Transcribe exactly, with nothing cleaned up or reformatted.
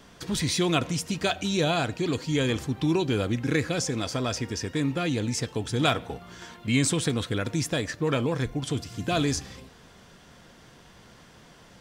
Exposición artística I A Arqueología del Futuro de David Rejas en la Sala setecientos setenta y Alicia Cox del Arco. Lienzos en los que el artista explora los recursos digitales